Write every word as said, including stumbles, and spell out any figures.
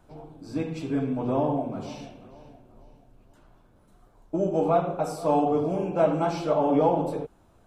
ذکر مدامش. او بود از سابقون در نشر آیات